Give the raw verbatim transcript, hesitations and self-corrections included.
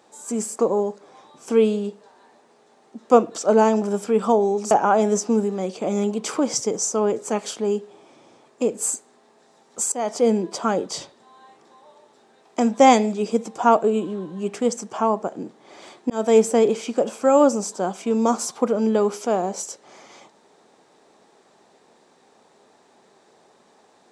these little three bumps aligned with the three holes that are in the smoothie maker, and then you twist it so it's actually it's set in tight, and then you hit the power you, you twist the power button. Now they say if you got frozen stuff you must put it on low first,